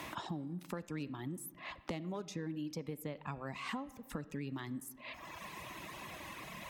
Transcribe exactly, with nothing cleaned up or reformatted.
home for three months. Then we'll journey to visit our health for three months.